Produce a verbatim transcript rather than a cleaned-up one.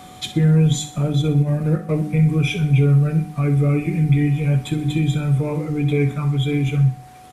Experience as a learner of English and German, I value engaging activities that involve everyday conversation.